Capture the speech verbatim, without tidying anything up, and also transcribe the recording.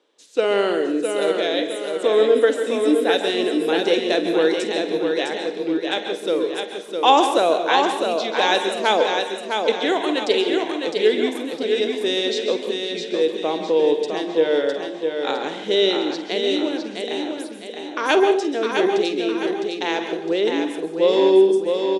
Cerns, okay? So remember season seven, Monday, February tenth, we're back with a new episode. Also, I just need you guys' help. If you're on a date, if you're using Plentyoffish, OkCupid, Bumble, Tinder, uh, Hinge, any one of these apps, I want to know your dating app wins, woes,